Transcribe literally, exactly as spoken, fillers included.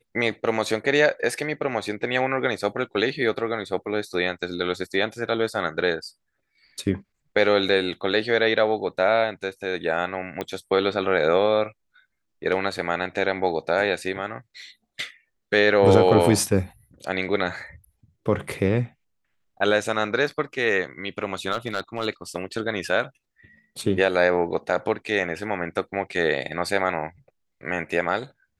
Mi promoción quería, es que mi promoción tenía uno organizado por el colegio y otro organizado por los estudiantes. El de los estudiantes era lo de San Andrés, Sí. pero el del colegio era ir a Bogotá, entonces te llevaban muchos pueblos alrededor, y era una semana entera en Bogotá y así, mano. ¿Vos a cuál Pero fuiste? a ninguna. ¿Por qué? A la de San Andrés porque mi promoción al final como le costó mucho organizar, y Sí. a la de Bogotá porque en ese momento como que, no sé, mano, me mentía mal.